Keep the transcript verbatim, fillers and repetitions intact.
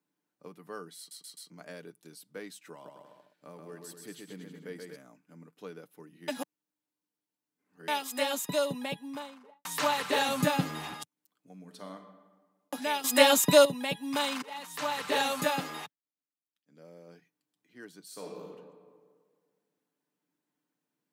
of the verse, I added this bass drop uh, where it's pitched in and the bass down. I'm going to play that for you here. Down school, make money. Sweat down, down. One more time. Down school, make money. Sweat down, down. And uh, here's it soloed.